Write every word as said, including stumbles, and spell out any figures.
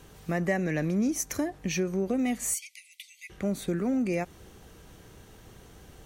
Madame la ministre, je vous remercie de votre réponse longue et